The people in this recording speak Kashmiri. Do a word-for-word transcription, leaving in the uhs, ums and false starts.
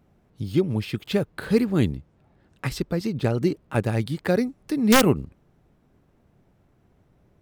یہ مشک چھےٚ کھرۍوٕنۍ! اسہ پزِ جلدی ادایگی کرٕنۍ تہٕ نیرن۔